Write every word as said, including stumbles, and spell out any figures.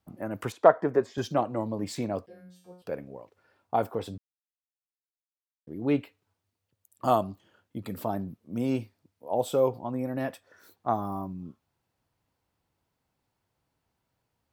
and a perspective that's just not normally seen out there in the sports betting world. I, of course, every week. Um, you can find me also on the internet. Um,